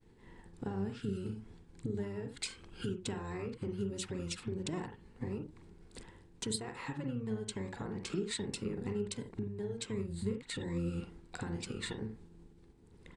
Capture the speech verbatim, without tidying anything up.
Well, he lived, he died, and he was raised from the dead, right? Does that have any military connotation to you? Any t- military victory connotation?